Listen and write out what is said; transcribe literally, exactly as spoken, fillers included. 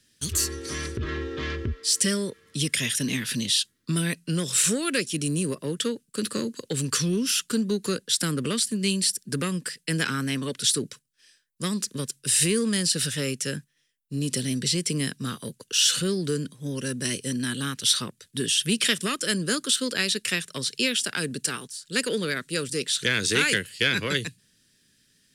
Stel, je krijgt een erfenis. Maar nog voordat je die nieuwe auto kunt kopen of een cruise kunt boeken, staan de Belastingdienst, de bank en de aannemer op de stoep. Want wat veel mensen vergeten, niet alleen bezittingen, maar ook schulden horen bij een nalatenschap. Dus wie krijgt wat en welke schuldeiser krijgt als eerste uitbetaald? Lekker onderwerp, Joost Dix. Ja, zeker. Hi. Ja, hoi.